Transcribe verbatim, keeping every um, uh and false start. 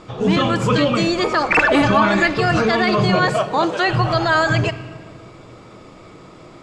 名物と言っていいでしょう。え、甘酒をいただいています。本当にここの甘酒